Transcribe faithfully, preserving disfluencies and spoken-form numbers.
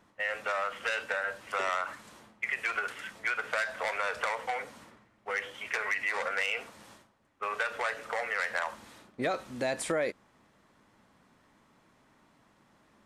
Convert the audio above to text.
and uh, said that uh, you can do this good effect on the telephone where he can reveal a name. So that's why he's calling me right now. Yep, that's right.